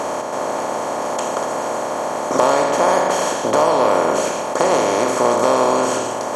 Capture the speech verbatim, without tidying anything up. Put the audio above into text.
My tax dollars pay for those